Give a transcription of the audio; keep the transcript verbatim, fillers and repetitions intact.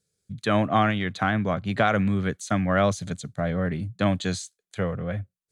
Don't honor your time block. You gotta move it somewhere else if it's a priority. Don't just throw it away.